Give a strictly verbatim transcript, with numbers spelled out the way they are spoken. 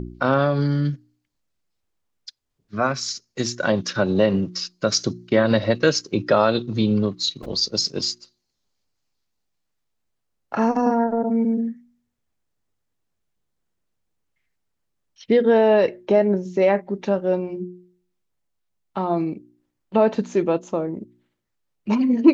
Ähm, Was ist ein Talent, das du gerne hättest, egal wie nutzlos es ist? Ähm, Ich wäre gerne sehr gut darin, ähm, Leute zu überzeugen.